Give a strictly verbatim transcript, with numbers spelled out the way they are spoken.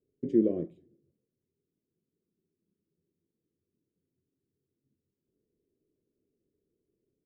would you like?